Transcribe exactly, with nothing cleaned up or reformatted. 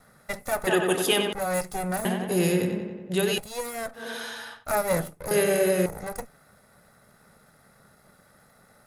Pero, por ejemplo, a ver, ¿qué más? Eh, yo diría, a ver, eh,